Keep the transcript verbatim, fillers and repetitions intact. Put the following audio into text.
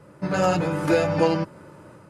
None of them will